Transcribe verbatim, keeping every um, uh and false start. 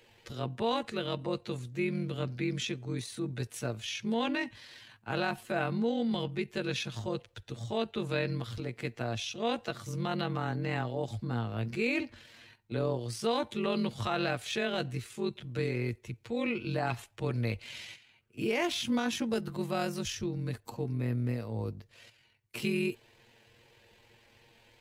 רבות, לרבות עובדים רבים שגויסו בצו שמונה. על אף האמור, מרבית הלשכות פתוחות ובהן מחלקת האשרות, אך זמן המענה ארוך מהרגיל. לאור זאת, לא נוכל לאפשר עדיפות בטיפול לאף פונה. יש משהו בתגובה הזו שהוא מקומם מאוד, כי